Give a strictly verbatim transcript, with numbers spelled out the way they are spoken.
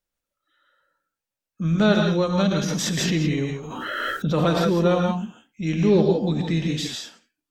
Mmaren waman ɣef uselkim-iw, dɣa tura iluɣ ugdil-is.